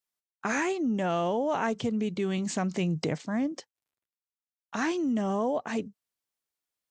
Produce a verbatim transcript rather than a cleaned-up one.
I know I can be doing something different. I know I